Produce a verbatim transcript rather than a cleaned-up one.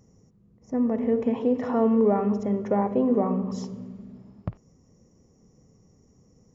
Somebody who can hit home runs and driving runs.